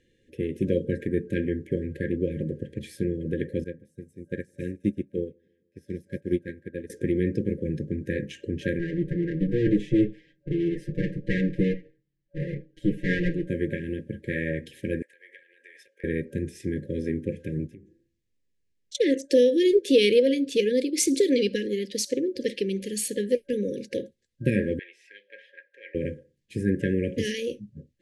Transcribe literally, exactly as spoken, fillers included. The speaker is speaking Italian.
che ti do qualche dettaglio in più anche a riguardo, perché ci sono delle cose abbastanza interessanti, tipo che sono scaturite anche dall'esperimento per quanto conte- concerne la vitamina B dodici e soprattutto anche eh, chi fa la dieta vegana, perché chi fa la dieta vegana deve sapere tantissime cose importanti. Certo, volentieri, volentieri. Uno di questi giorni mi parli del tuo esperimento perché mi interessa davvero molto. Dai, va benissimo, perfetto. Allora, ci sentiamo la prossima Dai, volta.